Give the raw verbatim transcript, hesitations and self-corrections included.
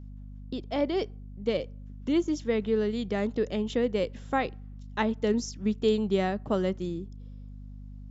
It added that this is regularly done to ensure that fried items retain their quality.